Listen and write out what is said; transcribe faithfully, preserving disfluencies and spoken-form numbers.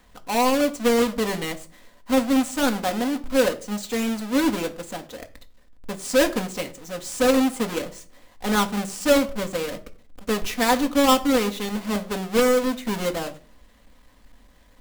all its very bitterness, have been sung by many poets in strains worthy of the subject. But circumstances are so insidious, and often so prosaic, that their tragical operation has been rarely treated of.